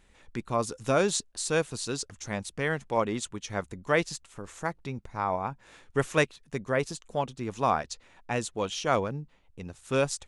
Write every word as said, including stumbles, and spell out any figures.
because those surfaces of transparent bodies which have the greatest refracting power reflect the greatest quantity of light, as was shown in the first